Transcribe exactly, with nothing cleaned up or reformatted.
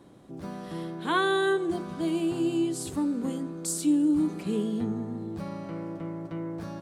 I'm the place from whence you came.